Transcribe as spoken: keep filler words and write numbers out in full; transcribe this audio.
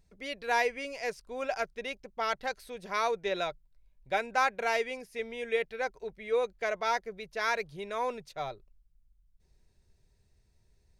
Rapid driving school अतिरिक्त पाठक सुझाव देलक। गन्दा ड्राइविंग सिम्युलेटरक उपयोग करबाक विचार घिनौन छल।